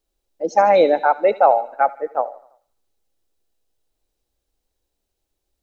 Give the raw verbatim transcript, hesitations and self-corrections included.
ไม่ใช่นะครับได้สองนะครับได้สอง